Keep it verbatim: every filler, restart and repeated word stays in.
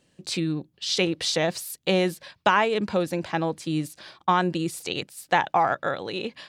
to shape shifts is by imposing penalties on these states that are early.